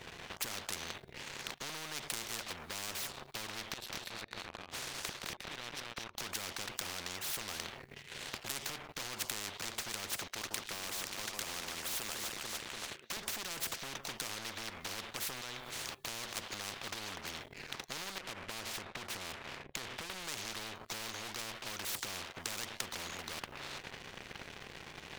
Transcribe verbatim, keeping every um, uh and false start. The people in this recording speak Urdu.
چاہتے ہیں. انہوں نے کے اے عباس اور وکس سے کہا پرتھوی راج کپور کو جا کر کہانی سنائی. لیکھک پہنچ گئے پرتھوی راج کپور کے پاس اور کہانی سنائی. پرتھوی راج کپور کو کہانی بھی بہت پسند آئی اور اپنا رول بھی. انہوں نے عباس سے پوچھا کہ فلم میں ہیرو کون ہوگا اور اس کا ڈائریکٹر کون ہوگا.